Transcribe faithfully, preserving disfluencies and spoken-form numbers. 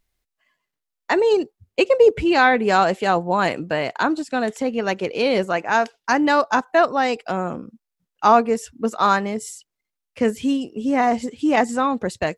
I mean, it can be P R to y'all if y'all want, but I'm just gonna take it like it is. Like I, I know I felt like um August was honest because he he has he has his own perspective.